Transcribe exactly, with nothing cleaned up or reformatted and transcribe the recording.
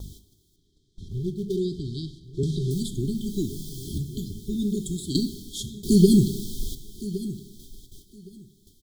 రోజు తర్వాత కొంతమంది స్టూడెంట్లకు ఎంత ఎక్కువ ఉందో చూసి శక్తిగాను